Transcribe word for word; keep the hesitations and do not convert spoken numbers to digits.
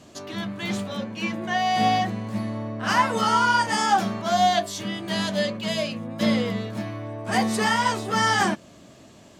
Please forgive me. I wanna, but you never gave me a chance.